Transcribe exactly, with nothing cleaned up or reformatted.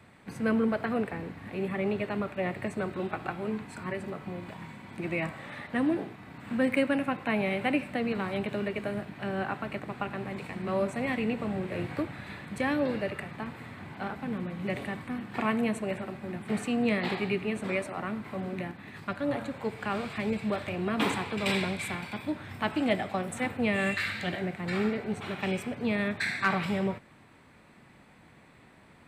sembilan puluh empat tahun kan. Ini hari ini kita memperingati sembilan puluh empat tahun Sehari Sumpah Pemuda gitu ya. Namun bagaimana faktanya? Tadi kita bilang yang kita udah kita uh, apa kita paparkan tadi kan, bahwasanya hari ini pemuda itu jauh dari kata uh, apa namanya dari kata perannya sebagai seorang pemuda, fungsinya jadi dirinya sebagai seorang pemuda. Maka nggak cukup kalau hanya sebuah tema bersatu bangun bangsa, tapi tapi nggak ada konsepnya, nggak ada mekanisme mekanismenya, arahnya mau